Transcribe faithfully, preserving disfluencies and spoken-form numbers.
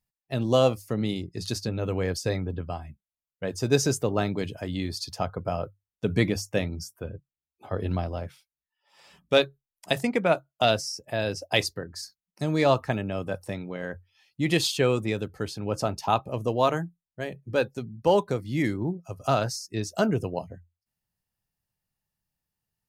And love for me is just another way of saying the divine, right? So this is the language I use to talk about the biggest things that are in my life. But I think about us as icebergs. And we all kind of know that thing where you just show the other person what's on top of the water, right? But the bulk of you, of us, is under the water.